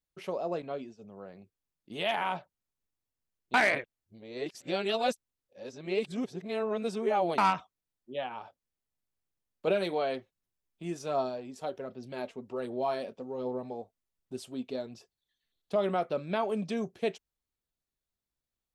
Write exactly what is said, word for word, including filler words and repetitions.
L A Knight is in the ring. Yeah. Hey. Makes the only list as it makes Zeus can run this way. Ah. Yeah. But anyway, he's uh he's hyping up his match with Bray Wyatt at the Royal Rumble this weekend. Talking about the Mountain Dew pitch